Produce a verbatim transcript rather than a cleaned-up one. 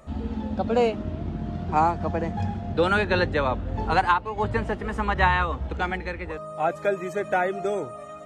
कपड़े। हाँ कपड़े। दोनों के गलत जवाब। अगर आपको क्वेश्चन सच में समझ आया हो तो कमेंट करके जरूर। आजकल जिसे टाइम दो